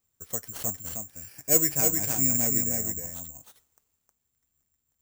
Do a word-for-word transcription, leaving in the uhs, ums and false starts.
or fucking something. something. Every time, every time I see him every day, every day. I'm up.